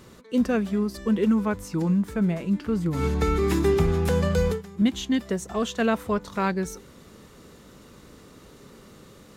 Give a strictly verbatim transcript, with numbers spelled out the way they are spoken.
Interviews und Innovationen für mehr Inklusion. Mitschnitt des Ausstellervortrages